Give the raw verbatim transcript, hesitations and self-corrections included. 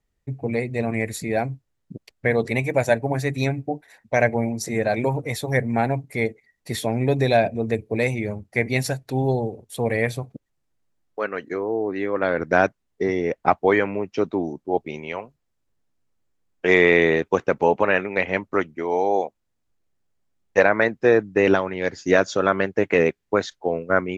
del cole- de la universidad, pero tiene que pasar como ese tiempo para considerar los, esos hermanos que, que son los de la, los del colegio. ¿Qué piensas tú sobre eso? Bueno, yo, Diego, la verdad, eh, apoyo mucho tu, tu opinión. Eh, pues te puedo poner un ejemplo. Yo, sinceramente, de la universidad solamente quedé pues con un amigo